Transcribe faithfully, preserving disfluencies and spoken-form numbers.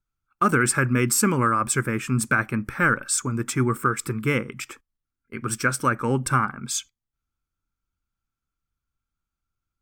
Others had made similar observations back in Paris when the two were first engaged. It was just like old times.